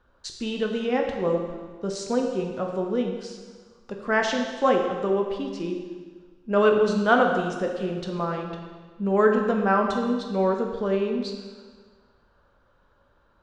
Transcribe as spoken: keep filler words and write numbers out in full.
Speed of the antelope, the slinking of the lynx, the crashing flight of the wapiti. No, it was none of these that came to mind, nor did the mountains nor the plains.